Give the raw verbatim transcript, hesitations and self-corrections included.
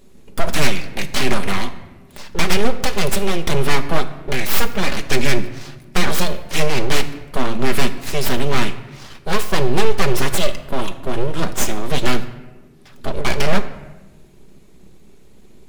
cụ thể để thay đổi nó. Đã đến lúc các ngành chức năng cần vào cuộc để sắp lại tình hình, tạo dựng hình ảnh đẹp của người Việt khi ra nước ngoài, góp phần nâng tầm giá trị của cuốn hộ chiếu Việt Nam. Cũng đã đến lúc